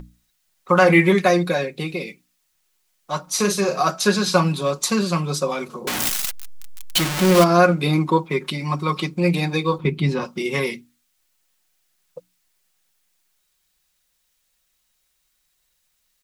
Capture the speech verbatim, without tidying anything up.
थोड़ा riddle type का है, ठीक है। अच्छे से अच्छे से समझो, अच्छे से समझो सवाल को। कितनी बार गेंद को फेंकी, मतलब कितनी गेंदे को फेंकी जाती है?